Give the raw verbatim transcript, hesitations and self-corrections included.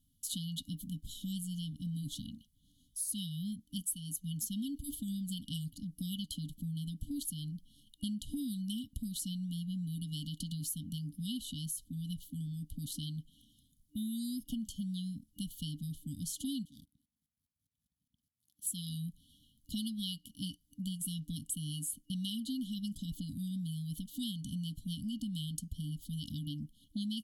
exchange of the positive emotion. So, it says, when someone performs an act of gratitude for another person, in turn, that person may be motivated to do something gracious for the former person or continue the favor for a stranger. So, kind of like it, the example it says, imagine having coffee or a meal with a friend and they politely demand to pay for the outing. You may